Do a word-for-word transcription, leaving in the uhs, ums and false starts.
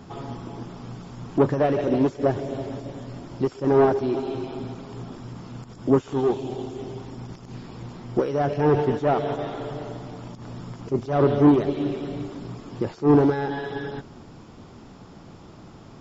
وكذلك بالنسبة للسنوات والشهور. وإذا كان التجار تجار الدنيا يحصون ما